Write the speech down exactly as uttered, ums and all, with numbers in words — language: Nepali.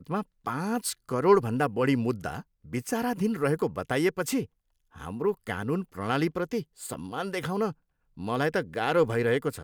मा पाँच करोडभन्दा बढी मुद्दा विचाराधीन रहेको बताइएपछि हाम्रो कानुन प्रणालीप्रति सम्मान देखाउन मलाई त गाह्रो भइरहेको छ।